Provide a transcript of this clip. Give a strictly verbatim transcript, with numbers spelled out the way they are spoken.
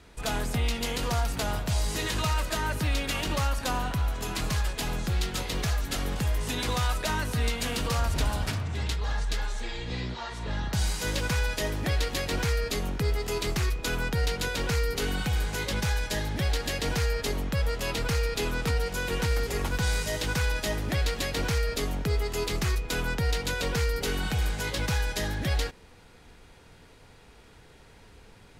Синеглазка, синеглазка, синеглазка, синеглазка, синеглазка, синеглазка, синеглазка.